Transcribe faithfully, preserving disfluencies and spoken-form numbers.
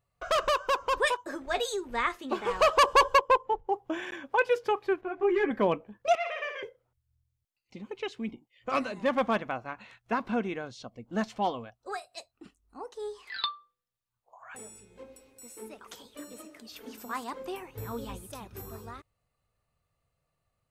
What, what are you laughing about? I just talked to the purple unicorn. Did I just win it? Oh, never mind about that. That pony knows something. Let's follow it. Wait, uh, okay. All right. The sixth. Okay, is it, should we fly up there? Oh yeah, you can.